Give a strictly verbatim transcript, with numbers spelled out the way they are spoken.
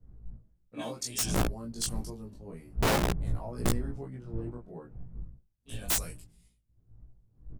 But all it takes yeah. is one disgruntled employee, and all if they report you to the labor board, yeah. and it's like,